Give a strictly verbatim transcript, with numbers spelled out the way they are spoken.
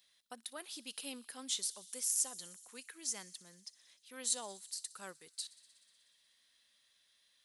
But when he became conscious of this sudden, quick resentment, he resolved to curb it.